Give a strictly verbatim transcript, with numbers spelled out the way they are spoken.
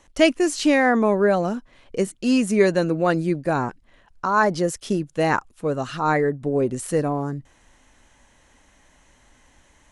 Take this chair, Marilla. It's easier than the one you've got. I just keep that for the hired boy to sit on.